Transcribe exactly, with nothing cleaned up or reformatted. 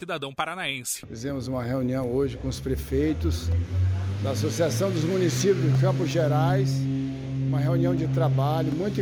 cidadão paranaense. Fizemos uma reunião hoje com os prefeitos da Associação dos Municípios de Campos Gerais, uma reunião de trabalho muito